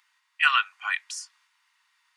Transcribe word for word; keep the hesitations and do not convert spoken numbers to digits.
Uilleann pipes.